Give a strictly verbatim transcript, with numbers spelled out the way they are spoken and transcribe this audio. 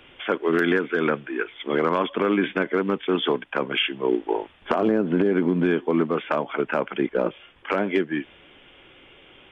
საკვირველია ზელანდიას, მაგრამ ავსტრალიის ნაკრებმა წელს ორი თამაში მოუგო. ძალიან ძლიერი გუნდი ეყოლება სამხრეთ აფრიკას. ფრანგები